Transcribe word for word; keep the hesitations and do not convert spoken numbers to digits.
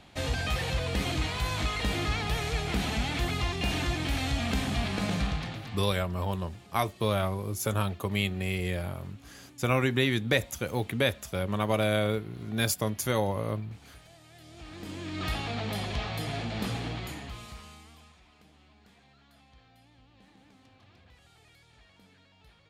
Börjar med honom. Allt börjar sen han kom in i... Um, sen har det blivit bättre och bättre. Men var det nästan två... Um,